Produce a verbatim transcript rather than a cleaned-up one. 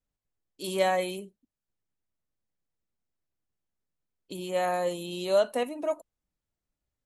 E aí, e aí eu até vim